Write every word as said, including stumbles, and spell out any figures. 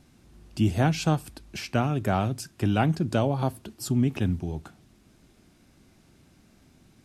Die Herrschaft Stargard gelangte dauerhaft zu Mecklenburg.